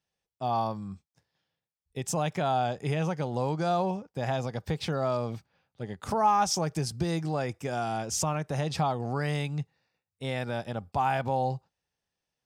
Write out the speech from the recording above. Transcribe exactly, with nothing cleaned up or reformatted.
Um, it's like uh he has like a logo that has like a picture of like a cross, like this big like uh Sonic the Hedgehog ring, and a, and a Bible.